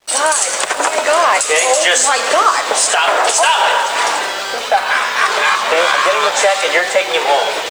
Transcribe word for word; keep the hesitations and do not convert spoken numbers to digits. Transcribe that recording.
God. Oh my God. Okay, oh just my God. Stop it. Stop it. Okay, I'm getting the check and you're taking him home.